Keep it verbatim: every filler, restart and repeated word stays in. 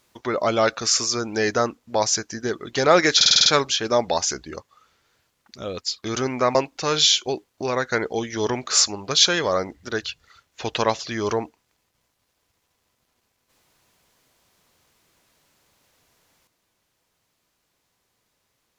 böyle alakasız ve neyden bahsettiği de genel geçer bir şeyden bahsediyor. Evet. Üründen montaj olarak hani o yorum kısmında şey var, hani direkt fotoğraflı yorum